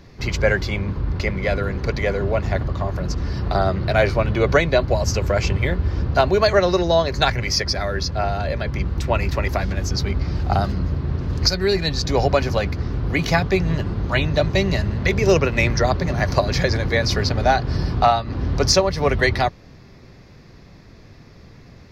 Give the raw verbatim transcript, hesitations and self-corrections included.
Teach Better team came together and put together one heck of a conference. Um, and I just want to do a brain dump while it's still fresh in here. Um, we might run a little long. It's not going to be six hours. Uh, it might be twenty, twenty-five minutes this week. Um, because I'm really going to just do a whole bunch of like recapping and brain dumping and maybe a little bit of name dropping. And I apologize in advance for some of that. Um, but so much of what a great conference